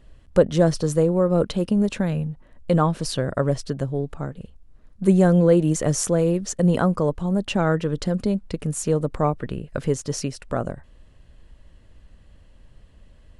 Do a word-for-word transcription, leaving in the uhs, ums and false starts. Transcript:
But just as they were about taking the train, an officer arrested the whole party. The young ladies as slaves, and the uncle upon the charge of attempting to conceal the property of his deceased brother.